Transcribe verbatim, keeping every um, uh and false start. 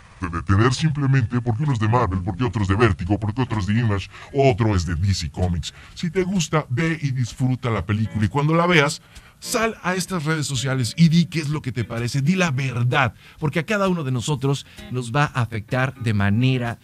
de detener simplemente porque uno es de Marvel, porque otro es de Vértigo, porque otro es de Image, otro es de D C Comics. Si te gusta, ve y disfruta la película y cuando la veas, sal a estas redes sociales y di qué es lo que te parece, di la verdad, porque a cada uno de nosotros nos va a afectar de manera